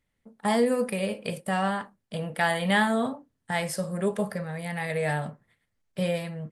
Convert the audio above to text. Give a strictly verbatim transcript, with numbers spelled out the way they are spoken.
Algo que estaba encadenado a esos grupos que me habían agregado.